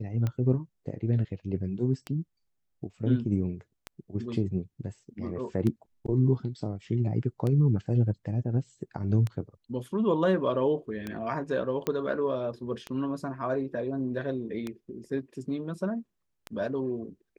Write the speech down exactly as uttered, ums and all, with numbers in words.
لعيبه خبره تقريبا غير ليفاندوفسكي وفرانكي امم دي يونج بص وتشيزني، بس يعني الفريق كله خمسة وعشرين لعيب القايمه وما فيهاش غير ثلاثه بس عندهم خبره. المفروض والله يبقى اراوخو، يعني او واحد زي اراوخو ده بقاله في برشلونة مثلا حوالي تقريبا داخل ايه في ست سنين مثلا، بقاله